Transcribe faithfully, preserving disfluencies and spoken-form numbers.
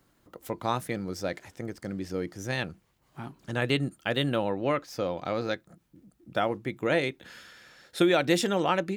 for coffee and was like, I think it's going to be Zoe Kazan. Wow. And I didn't I didn't know her work, so I was like, that would be great. So we auditioned a lot of people.